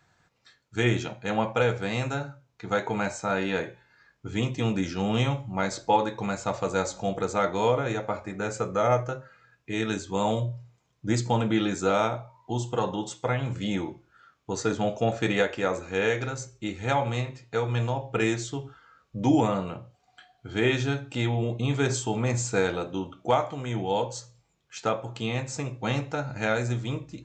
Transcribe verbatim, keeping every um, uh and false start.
Vejam, é uma pré-venda que vai começar aí, aí vinte e um de junho, mas pode começar a fazer as compras agora e a partir dessa data eles vão disponibilizar os produtos para envio. Vocês vão conferir aqui as regras e realmente é o menor preço do ano. Veja que o inversor Mencela do quatro mil watts está por quinhentos e cinquenta reais e vinte